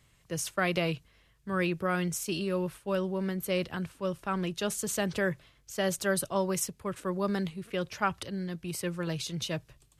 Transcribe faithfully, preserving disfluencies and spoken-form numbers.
this Friday. Marie Brown, C E O of Foyle Women's Aid and Foyle Family Justice Centre, says there is always support for women who feel trapped in an abusive relationship.